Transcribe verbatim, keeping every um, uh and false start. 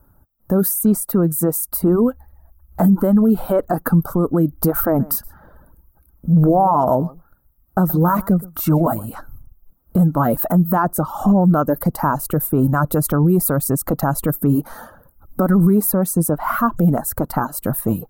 those cease to exist too. And then we hit a completely different wall of lack of joy in life. And that's a whole nother catastrophe, not just a resources catastrophe, but a resources of happiness catastrophe.